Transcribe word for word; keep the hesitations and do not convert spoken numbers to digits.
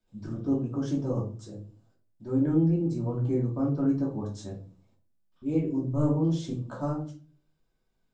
দ্রুত বিকশিত হচ্ছে, দৈনন্দিন জীবনকে রূপান্তরিত করছে। এর উদ্ভাবন শিক্ষা